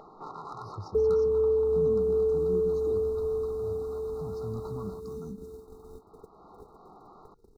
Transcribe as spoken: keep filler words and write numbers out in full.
そうそうそうそう。そんな困ることはないんで。